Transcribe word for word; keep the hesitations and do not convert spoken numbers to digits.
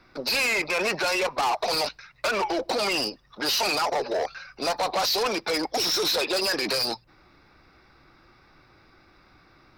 G the Nigga Bacono and Okumi, the son now of war. Na papa so ni pay usu say yan yan de den.